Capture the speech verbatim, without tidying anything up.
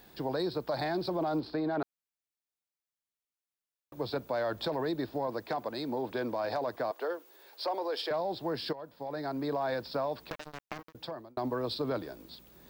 Is at the hands of an unseen enemy. It was hit by artillery before the company moved in by helicopter. Some of the shells were short, falling on My Lai itself, killing an undetermined number of civilians.